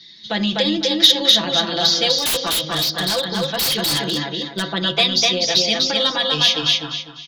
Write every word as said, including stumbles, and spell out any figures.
Penitents excusaven les seues faltes en el confessionari, la penitència era sempre la mateixa.